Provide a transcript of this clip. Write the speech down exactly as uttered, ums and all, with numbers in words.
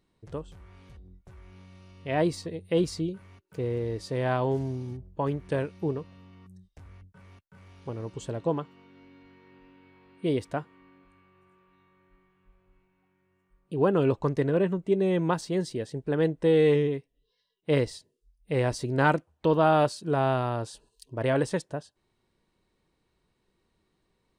Dos. E A C, que sea un pointer uno. Bueno, no puse la coma. Y ahí está. Y bueno, los contenedores no tienen más ciencia. Simplemente es eh, asignar todas las variables estas